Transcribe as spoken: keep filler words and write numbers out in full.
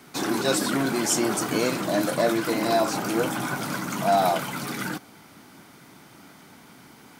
We just threw these seeds in and everything else here. Uh,